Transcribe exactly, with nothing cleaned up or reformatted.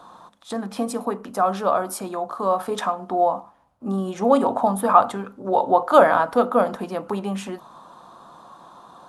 真的天气会比较热，而且游客非常多。你如果有空，最好就是我我个人啊，个个人推荐，不一定是。